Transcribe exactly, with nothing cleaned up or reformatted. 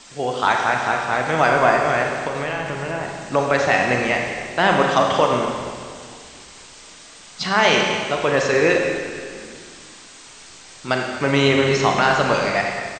โหขายขายขายขายไม่ไหวไม่ไหวไม่ไหวทนไม่ได้ทนไม่ได้ลงไปแสนหนึ่งเนี้ยถ้าหมดเขาทนใช่เราควรจะซื้อมันมันมีมันมีสองหน้าเสมอไง